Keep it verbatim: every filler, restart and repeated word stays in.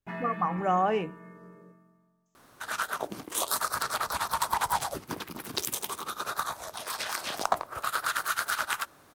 Mơ mộng rồi.